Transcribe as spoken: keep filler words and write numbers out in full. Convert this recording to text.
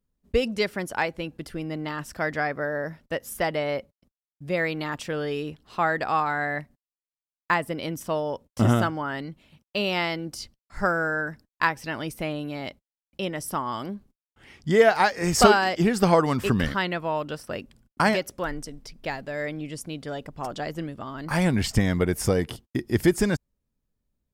big difference, I think, between the NASCAR driver that said it very naturally, hard R, as an insult to uh-huh. someone, and her accidentally saying it in a song. Yeah, I, so but here's the hard one for it me. It kind of all just like I, gets blended together, and you just need to like apologize and move on. I understand, but it's like if it's in a